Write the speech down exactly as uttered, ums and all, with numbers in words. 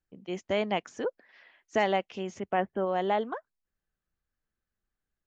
de esta de Naxu, o sea, la que se pasó al alma.